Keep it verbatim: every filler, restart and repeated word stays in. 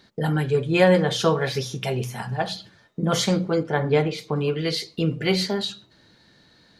La mayoría de las obras digitalizadas no se encuentran ya disponibles impresas